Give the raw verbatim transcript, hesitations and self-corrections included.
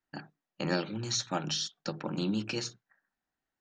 En algunes fonts toponímiques,